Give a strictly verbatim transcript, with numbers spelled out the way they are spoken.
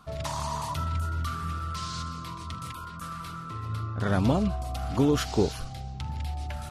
Роман Глушков.